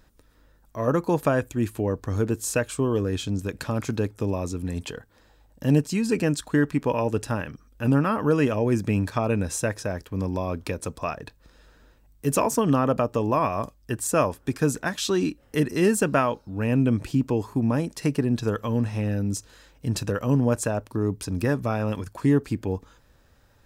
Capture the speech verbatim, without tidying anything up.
Article five thirty-four prohibits sexual relations that contradict the laws of nature, and it's used against queer people all the time, and they're not really always being caught in a sex act when the law gets applied. It's also not about the law itself, because actually it is about random people who might take it into their own hands, into their own WhatsApp groups, and get violent with queer people.